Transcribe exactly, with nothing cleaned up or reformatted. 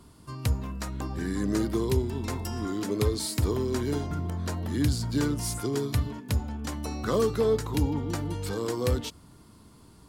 И медовым настоем из детства, как окутала